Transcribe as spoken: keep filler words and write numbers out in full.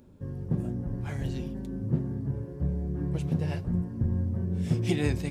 Where is he? Where's my dad? He didn't think